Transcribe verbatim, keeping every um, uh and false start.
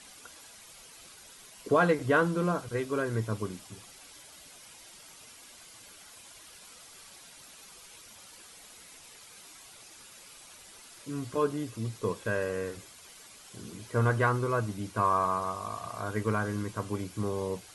Quale ghiandola regola il metabolismo? Un po' di tutto, cioè c'è una ghiandola adibita a regolare il metabolismo